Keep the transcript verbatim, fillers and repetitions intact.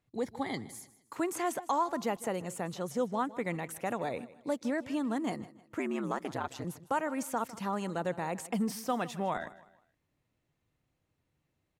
with Quince. Quince has all the jet-setting essentials you'll want for your next getaway, like European linen, premium luggage options, buttery soft Italian leather bags, and so much more.